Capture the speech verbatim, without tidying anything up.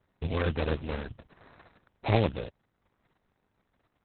the word that I've learned. All of it.